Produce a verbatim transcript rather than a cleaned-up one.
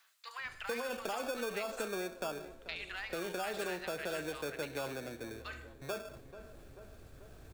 तो भाई ट्राई कर लो, जॉब कर लो एक साल, कहीं ट्राई करो स्पेशलाइज्ड फ्रेशर जॉब लेने के लिए। बट